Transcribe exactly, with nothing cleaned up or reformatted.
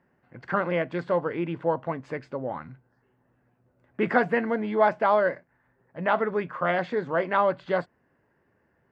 It's currently at just over eighty-four point six to one. Because then when the U S dollar inevitably crashes, right now it's just